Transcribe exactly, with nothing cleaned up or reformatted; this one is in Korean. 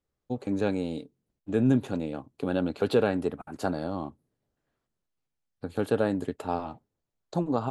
굉장히 늦는 편이에요. 그 왜냐하면 결제 라인들이 많잖아요. 그 결제 라인들을 다